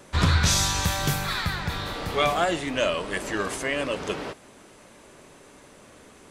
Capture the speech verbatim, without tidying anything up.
Well, as you know, if you're a fan of the